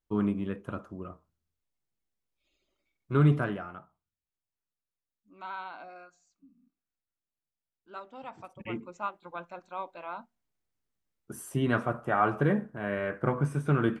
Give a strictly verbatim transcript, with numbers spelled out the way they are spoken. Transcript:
di letteratura. Non italiana. Ma eh, s- l'autore ha fatto Sì. qualcos'altro, qualche altra opera? Sì, ne ha fatte altre, eh, però queste sono le